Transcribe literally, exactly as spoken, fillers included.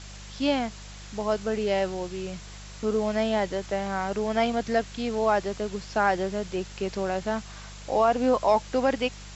ये है, बहुत बढ़िया है वो भी। रोना ही आ जाता है, हाँ रोना ही मतलब कि वो आ जाता है, गुस्सा आ जाता है देख के थोड़ा सा। और भी अक्टूबर देख